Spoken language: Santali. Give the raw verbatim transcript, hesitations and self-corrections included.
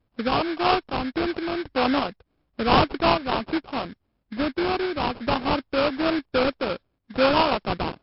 রামগড় কন্টেনমেন্ট পয়েন্ট রাজগড় রাঁচি ᱠᱷᱚᱱ ᱡᱟᱹᱛᱤᱭᱟᱹᱨᱤ ᱨᱟᱡᱽᱰᱟᱦᱟᱨ ᱯᱮ ᱜᱮᱞ ᱯᱮ ᱛᱮ ᱡᱚᱲᱟᱣ ᱟᱠᱟᱫᱟ।